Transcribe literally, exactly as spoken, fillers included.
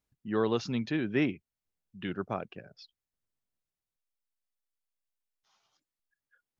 You're listening to the Duder Podcast.